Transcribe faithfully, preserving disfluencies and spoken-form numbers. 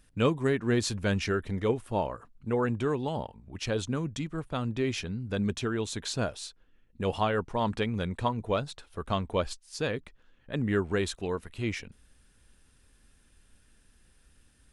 No great race adventure can go far, nor endure long, which has no deeper foundation than material success, no higher prompting than conquest for conquest's sake, and mere race glorification.